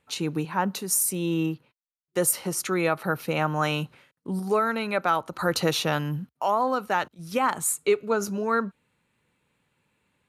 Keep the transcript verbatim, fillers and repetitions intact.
She, we had to see this history of her family, learning about the partition, all of that. Yes, it was more